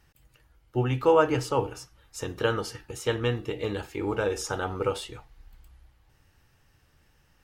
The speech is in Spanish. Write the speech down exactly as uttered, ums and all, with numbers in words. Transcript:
Publicó varias obras, centrándose especialmente en la figura de San Ambrosio.